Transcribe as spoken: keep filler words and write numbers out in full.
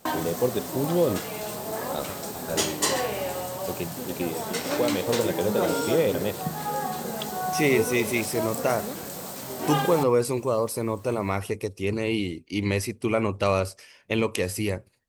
el deporte de fútbol, hasta el, el, que, el que juega mejor con la pelota con los pies era Messi. Sí, sí, sí, se nota. Tú cuando ves a un jugador se nota la magia que tiene y, y Messi tú la notabas en lo que hacía.